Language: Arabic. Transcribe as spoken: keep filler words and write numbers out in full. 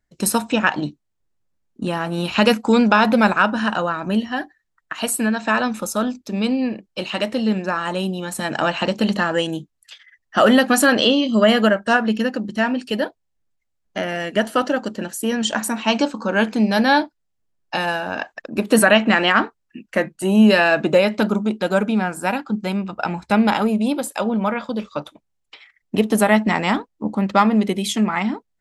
تصفي عقلي. يعني حاجة تكون بعد ما ألعبها أو أعملها أحس إن أنا فعلا فصلت من الحاجات اللي مزعلاني مثلا أو الحاجات اللي تعباني. هقول لك مثلا إيه هواية جربتها قبل كده كانت بتعمل كده. آه، جت فترة كنت نفسيا مش أحسن حاجة، فقررت إن أنا آه، جبت زرعة نعناع. كانت دي آه، بداية تجربي تجاربي مع الزرع. كنت دايما ببقى مهتمة قوي بيه، بس أول مرة أخد الخطوة. جبت زرعة نعناع وكنت بعمل مديتيشن معاها.